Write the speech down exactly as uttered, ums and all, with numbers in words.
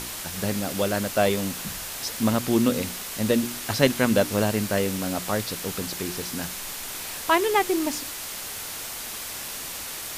dahil nga wala na tayong mga puno eh. And then, aside from that, wala rin tayong mga parks at open spaces na. Paano natin mas